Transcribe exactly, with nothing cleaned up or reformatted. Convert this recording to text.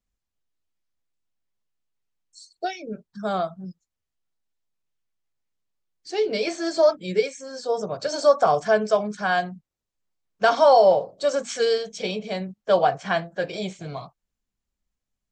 所以，哈，所以你的意思是说，你的意思是说什么？就是说早餐、中餐，然后就是吃前一天的晚餐这个意思吗？